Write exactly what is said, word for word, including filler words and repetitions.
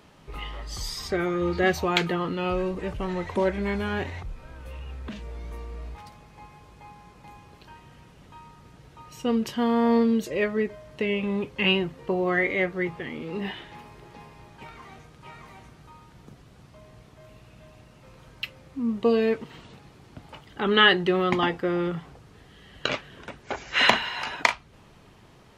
So that's why I don't know if I'm recording or not. Sometimes everything ain't for everything. But I'm not doing like a